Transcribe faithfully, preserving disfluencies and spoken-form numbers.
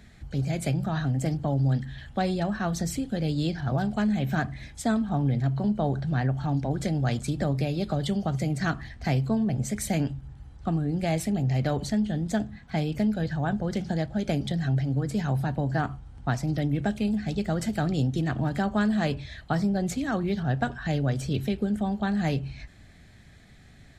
並且整個行政部門為有效實施佢哋以台灣關係法三項聯合公報同埋六項保證為指導嘅一個中國政策提供明晰性。國務院嘅聲明提到，新準則係根據台灣保證法嘅規定進行評估之後發布㗎。華盛頓與北京喺一九七九年建立外交關係，華盛頓此後與台北係維持非官方關係。